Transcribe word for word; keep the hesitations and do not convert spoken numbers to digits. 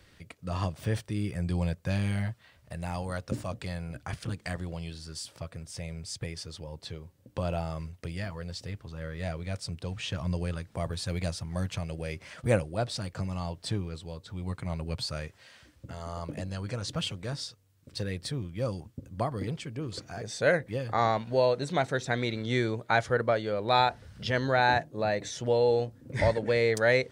the Hub fifty and doing it there. And now we're at the fucking, I feel like everyone uses this fucking same space as well, too. But, um, but yeah, we're in the Staples area. Yeah, we got some dope shit on the way, like Barbara said. We got some merch on the way. We got a website coming out, too, as well, too. We're working on the website. Um, and then we got a special guest today, too. Yo, Barbara, introduce. I, yes, sir. Yeah. Um, well, this is my first time meeting you. I've heard about you a lot. Gym Rat, like Swole, all the way, right?